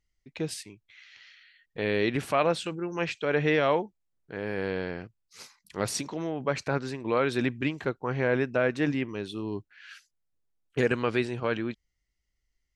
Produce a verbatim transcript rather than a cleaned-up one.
que assim, é, ele fala sobre uma história real, é, assim como o Bastardos Inglórios, ele brinca com a realidade ali, mas o Era uma vez em Hollywood